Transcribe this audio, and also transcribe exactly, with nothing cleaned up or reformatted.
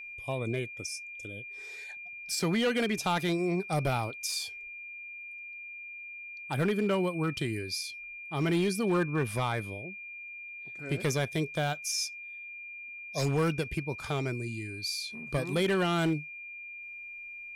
pollinate this today. So we are going to be talking about, I don't even know what word to use. I'm going to use the word revival, okay, because I think that's a word that people commonly use. Mm-hmm. But later on,